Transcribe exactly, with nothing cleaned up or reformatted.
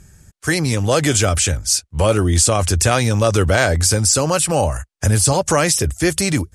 Premium luggage options, buttery soft Italian leather bags, and so much more. And it's all priced at fifty to